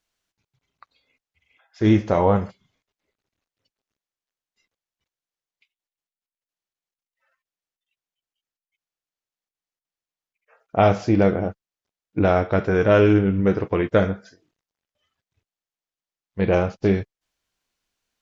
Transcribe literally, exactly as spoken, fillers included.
Sí, está bueno. Ah, sí, la, la Catedral Metropolitana. Sí. Mira, sí.